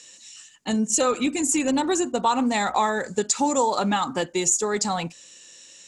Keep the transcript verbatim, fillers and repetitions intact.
And so you can see the numbers at the bottom there are the total amount that the storytelling